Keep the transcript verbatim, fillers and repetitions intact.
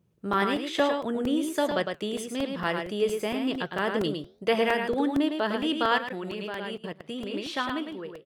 मानेकशॉ उन्नीस सौ बत्तीस में भारतीय सैन्य अकादमी, देहरादून में पहली बार होने वाली भर्ती में शामिल हुए।